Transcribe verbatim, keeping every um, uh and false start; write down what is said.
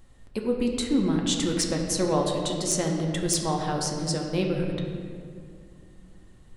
It would be too much to expect Sir Walter to descend into a small house in his own neighbourhood.